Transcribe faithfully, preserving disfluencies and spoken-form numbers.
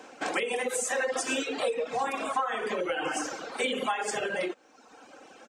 weighing in at seventy-eight point five kilograms, eighty-five centimeters.